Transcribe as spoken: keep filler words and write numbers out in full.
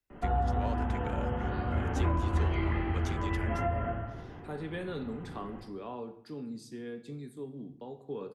这个主要的这个呃经济作物和经济产出。它这边的农场主要种一些经济作物，包括